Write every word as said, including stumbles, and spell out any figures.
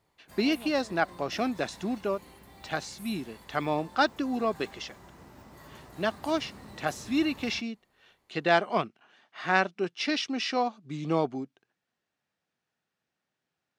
به یکی از نقاشان دستور داد تصویر تمام قد او را بکشد. نقاش تصویری کشید که در آن هر دو چشم شاه بینا بود